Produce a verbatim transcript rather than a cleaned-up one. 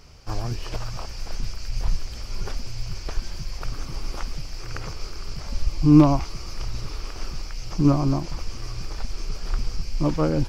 Ay. No. No, no. No puede.